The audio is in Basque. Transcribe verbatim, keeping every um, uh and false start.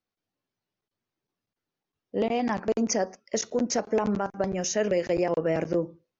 Lehenak behintzat hezkuntza plan bat baino zerbait gehiago behar du.